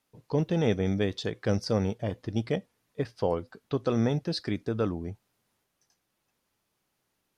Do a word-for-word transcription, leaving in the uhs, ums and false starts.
Conteneva invece canzoni etniche e folk totalmente scritte da lui.